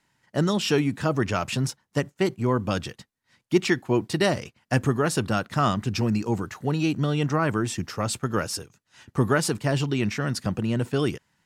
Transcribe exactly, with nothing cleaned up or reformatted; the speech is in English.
And they'll show you coverage options that fit your budget. Get your quote today at Progressive dot com to join the over twenty-eight million drivers who trust Progressive. Progressive Casualty Insurance Company and Affiliates.